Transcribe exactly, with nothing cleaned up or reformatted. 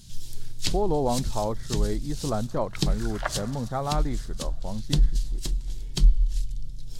波罗王朝是为伊斯兰教传入前孟加拉历史的黄金时期。